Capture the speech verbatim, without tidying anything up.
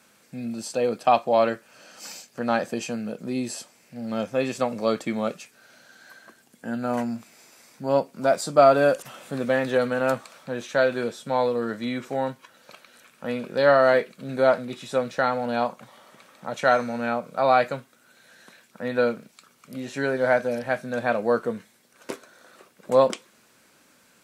and to stay with top water for night fishing. But these, I don't know, they just don't glow too much. And um, well, that's about it for the Banjo Minnow. I just try to do a small little review for them. I mean, they're alright. You can go out and get you some, try them on out. I tried them on out. I like them. I need to. You just really have to have to know how to work them. Well.